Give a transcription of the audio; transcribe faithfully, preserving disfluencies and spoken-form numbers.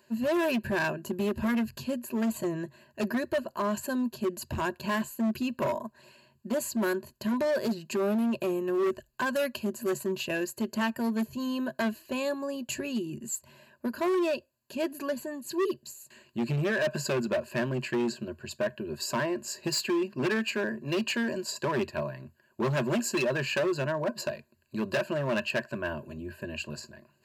Very proud to be a part of Kids Listen, a group of awesome kids podcasts and people. This month, Tumble is joining in with other Kids Listen shows to tackle the theme of family trees. We're calling it Kids Listen Sweeps. You can hear episodes about family trees from the perspective of science, history, literature, nature, and storytelling. We'll have links to the other shows on our website. You'll definitely want to check them out when you finish listening.